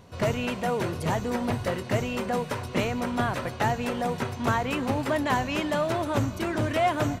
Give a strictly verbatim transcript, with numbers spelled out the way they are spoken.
કરી દઉં જાદુ મંતર કરી દઉં, પ્રેમમાં પટાવી લઉં, મારી હું બનાવી લઉં હમચુડું રે હમ